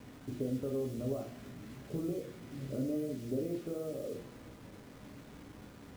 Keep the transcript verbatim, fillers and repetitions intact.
સેન્ટરો નવા ખુલે અને દરેક